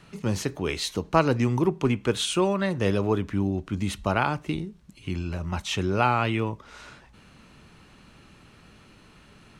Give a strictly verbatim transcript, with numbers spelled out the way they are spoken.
Commitments è questo, parla di un gruppo di persone dai lavori più, più disparati, il macellaio,